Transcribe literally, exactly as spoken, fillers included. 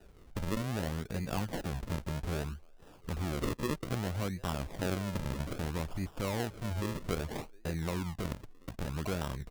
Vinmar and Alston took him, and he was hit in the head by a hole, so that he fell from his fish and laid dead upon the ground.